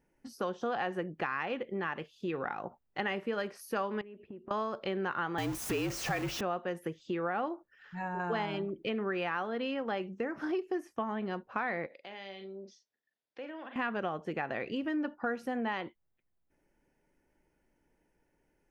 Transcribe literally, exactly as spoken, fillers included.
social as a guide, not a hero. And I feel like so many people in the online space try to show up as the hero uh, when in reality, like their life is falling apart and they don't have it all together. Even the person that